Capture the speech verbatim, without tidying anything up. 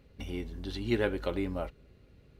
Hier. Dus hier heb ik alleen maar